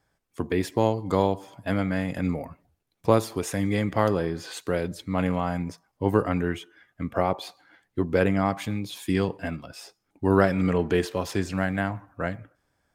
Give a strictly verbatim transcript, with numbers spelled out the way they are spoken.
for baseball, golf, M M A, and more. Plus, with same-game parlays, spreads, money lines, over-unders, and props, your betting options feel endless. We're right in the middle of baseball season right now, right?